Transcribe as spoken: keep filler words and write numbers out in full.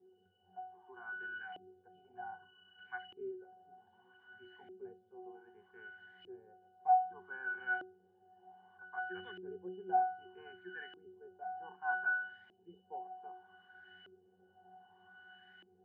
struttura della cascina marchesa, il complesso dove vedete c'è spazio per farsi la doccia, ripocillarsi e chiudere qui questa giornata di sport.